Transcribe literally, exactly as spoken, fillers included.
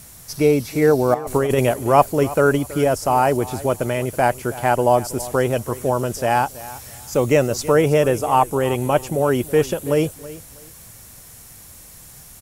This gauge here, we're operating at roughly thirty P S I, which is what the manufacturer catalogs the spray head performance at. So again, the spray head is operating much more efficiently.